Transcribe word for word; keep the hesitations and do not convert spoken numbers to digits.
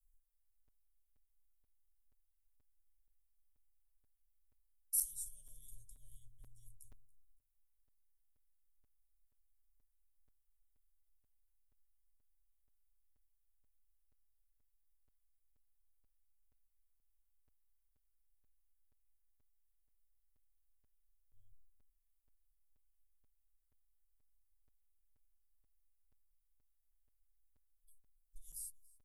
Sí, yo no la vi, la tengo ahí pendiente. Wow. Es,